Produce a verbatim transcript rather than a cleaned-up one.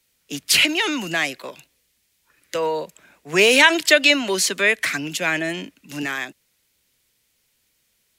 이 체면 문화이고 또 외향적인 모습을 강조하는 문화.